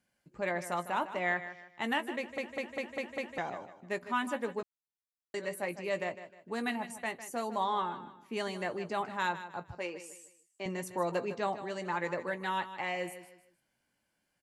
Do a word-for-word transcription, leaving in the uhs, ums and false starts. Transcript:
put ourselves out there. And that's a big, fake, fake, fake, fake, fake, though. The concept of women, this idea that women have spent so long feeling that we don't have a place in this world, that we don't really matter, that we're not as